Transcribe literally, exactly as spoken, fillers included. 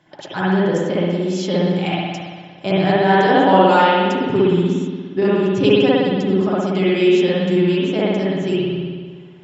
under the Sedition Act, and another for lying to police will be taken into consideration during sentencing.